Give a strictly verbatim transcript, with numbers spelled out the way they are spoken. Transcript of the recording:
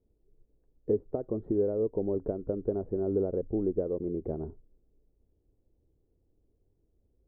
Está considerado como el cantante nacional de la República Dominicana.